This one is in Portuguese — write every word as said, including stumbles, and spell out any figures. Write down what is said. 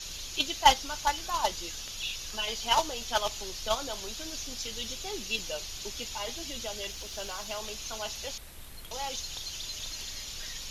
e de péssima qualidade. Mas realmente ela funciona muito no sentido de ter vida. O que faz o Rio de Janeiro funcionar realmente são as pessoas.